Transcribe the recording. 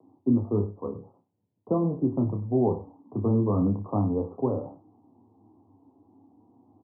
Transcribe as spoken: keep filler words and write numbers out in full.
in the first place? Tell me if you sent a boy to bring Vernon to Crimea Square.